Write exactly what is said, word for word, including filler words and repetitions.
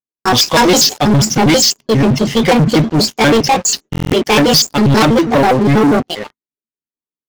els quals, com està vist, identifiquen tipus d'hàbitats prioritaris en l'àmbit de la Unió Europea.